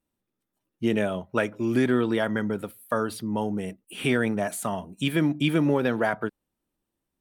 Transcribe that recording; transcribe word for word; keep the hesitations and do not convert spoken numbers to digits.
You know, like literally, I remember the first moment hearing that song, even even more than rappers